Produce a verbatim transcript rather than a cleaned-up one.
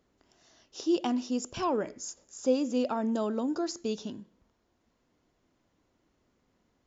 He and his parents say they are no longer speaking.